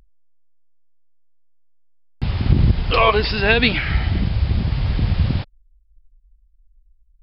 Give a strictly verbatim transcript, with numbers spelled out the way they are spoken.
Oh, this is heavy.